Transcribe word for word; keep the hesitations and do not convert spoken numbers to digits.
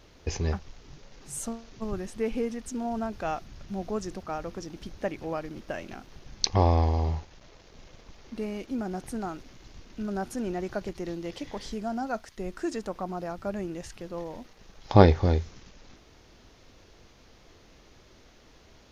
ですね。あ、そうです。で、平日もなんかもうごじとかろくじにぴったり終わるみたいな。あで、今夏なん、もう夏になりかけてるんで結構日が長くてくじとかまで明るいんですけど、あ、はいはい。